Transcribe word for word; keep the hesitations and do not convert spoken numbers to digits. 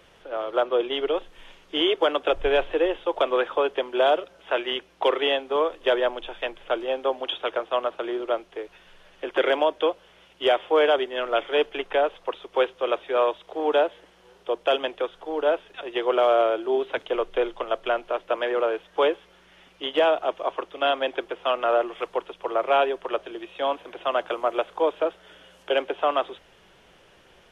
hablando de libros, y bueno, traté de hacer eso. Cuando dejó de temblar, salí corriendo, ya había mucha gente saliendo, muchos alcanzaron a salir durante el terremoto, y afuera vinieron las réplicas, por supuesto la ciudad a oscuras, totalmente oscuras, llegó la luz aquí al hotel con la planta hasta media hora después, y ya afortunadamente empezaron a dar los reportes por la radio, por la televisión, se empezaron a calmar las cosas, pero empezaron a asustar